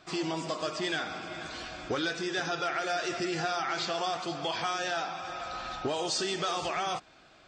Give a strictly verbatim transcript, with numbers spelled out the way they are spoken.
في منطقتنا، والتي ذهب على إثرها عشرات الضحايا وأصيب أضعاف